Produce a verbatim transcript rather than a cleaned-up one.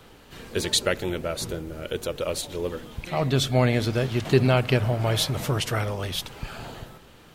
is expecting the best, and uh, it's up to us to deliver. How disappointing is it that you did not get home ice in the first round at least?